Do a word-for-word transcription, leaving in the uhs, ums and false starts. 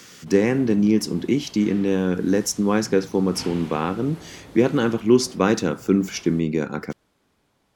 Dan, der Nils und ich, die in der letzten Wiseguys-Formation waren, wir hatten einfach Lust, weiter fünfstimmige A